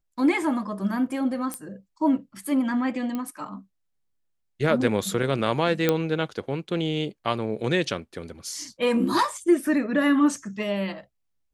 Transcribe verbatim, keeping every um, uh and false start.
お姉さんのことなんて呼んでます？本、普通に名前で呼んでますか？いや、でもそれが名前で呼んでなくて、本当に、あの、お姉ちゃんって呼んでます。え、マジでそれ羨ましくて。